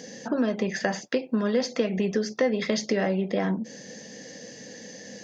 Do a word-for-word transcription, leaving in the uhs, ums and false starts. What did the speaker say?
Emakumetik zazpik molestiak dituzte digestioa egitean.